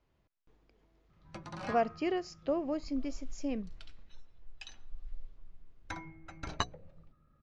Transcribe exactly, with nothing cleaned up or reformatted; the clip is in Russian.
Квартира сто восемьдесят семь.